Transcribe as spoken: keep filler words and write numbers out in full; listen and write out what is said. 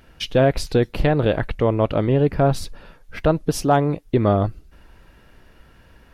stärkste Kernreaktor Nordamerikas stand bislang immer